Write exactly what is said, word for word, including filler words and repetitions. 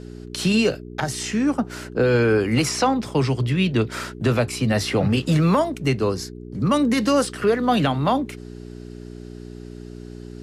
qui assurent euh, les centres aujourd'hui de, de vaccination. Mais il manque des doses. Il manque des doses cruellement, il en manque.